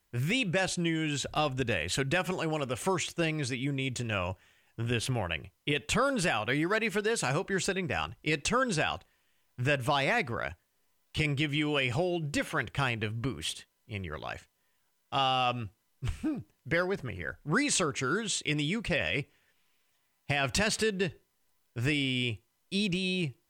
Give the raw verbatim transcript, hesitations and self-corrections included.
the best news of the day. So definitely one of the first things that you need to know this morning. It turns out, are you ready for this? I hope you're sitting down. It turns out that Viagra can give you a whole different kind of boost in your life. Um, bear with me here. Researchers in the U K have tested the E D